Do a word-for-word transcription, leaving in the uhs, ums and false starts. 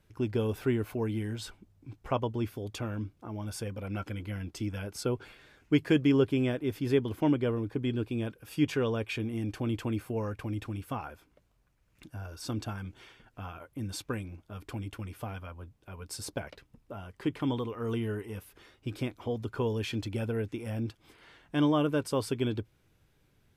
go three or four years, probably full term, I want to say, but I'm not going to guarantee that. So we could be looking at, if he's able to form a government, we could be looking at a future election in twenty twenty-four or twenty twenty-five, uh, sometime uh, in the spring of twenty twenty-five, I would I would suspect. Uh, could come a little earlier if he can't hold the coalition together at the end. And a lot of that's also going to